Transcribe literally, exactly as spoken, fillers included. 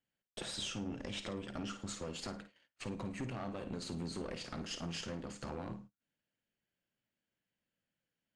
Das ist schon echt, glaube ich, anspruchsvoll. Ich sag, vom Computerarbeiten ist sowieso echt anstrengend auf Dauer.